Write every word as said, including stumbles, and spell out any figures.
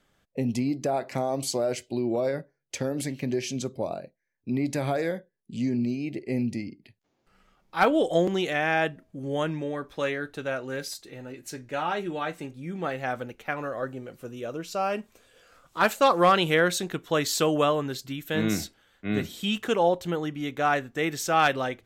Indeed.com slash Blue Wire. Terms and conditions apply. Need to hire? You need Indeed. I will only add one more player to that list, and it's a guy who I think you might have a counter argument for the other side. I've thought Ronnie Harrison could play so well in this defense mm, mm. that he could ultimately be a guy that they decide, like,